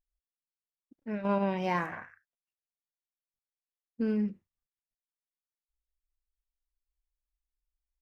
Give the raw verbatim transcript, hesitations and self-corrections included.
Oh, ya. Mmm.